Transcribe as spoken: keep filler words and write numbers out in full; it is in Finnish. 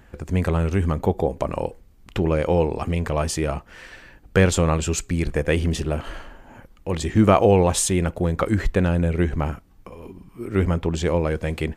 että minkälainen ryhmän kokoonpano tulee olla, minkälaisia persoonallisuuspiirteitä ihmisillä olisi hyvä olla siinä, kuinka yhtenäinen ryhmä, ryhmän tulisi olla jotenkin